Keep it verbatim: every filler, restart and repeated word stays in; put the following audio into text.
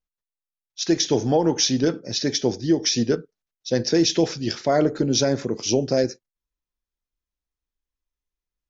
Stikstofmonoxide en stikstofdioxide zijn twee stoffen die gevaarlijk kunnen zijn voor de gezondheid.